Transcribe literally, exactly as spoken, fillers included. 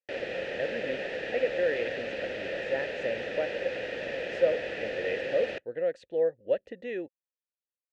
Every week, I get variations of the exact same question. So, in today's post, we're going to explore what to do